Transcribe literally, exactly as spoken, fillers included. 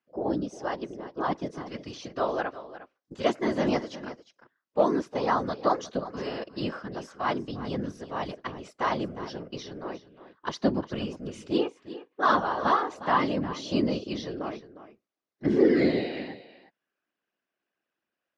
Кони, свадебное платье за две тысячи долларов. Интересная заметочка. Пол настоял на том, чтобы их на свадьбе не называли «они стали мужем и женой», а чтобы произнесли «ла-ла-ла, стали мужчиной и женой».